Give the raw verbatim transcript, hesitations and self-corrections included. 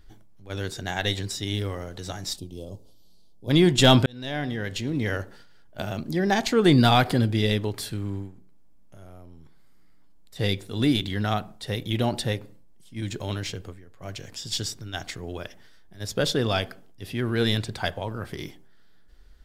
whether it's an ad agency or a design studio, when you jump in there and you're a junior, um, you're naturally not going to be able to um, take the lead. You're not take you don't take huge ownership of your projects. It's just the natural way. And especially like if you're really into typography,